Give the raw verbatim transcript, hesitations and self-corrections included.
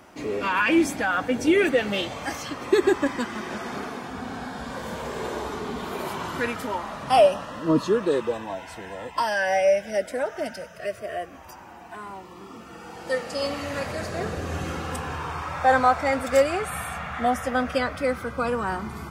Ah, you stop. It's you than me. Pretty cool. Hey. What's your day been like, sweetheart? I've had trail magic. I've had um, thirteen hikers here. Fed them all kinds of goodies. Most of them camped here for quite a while.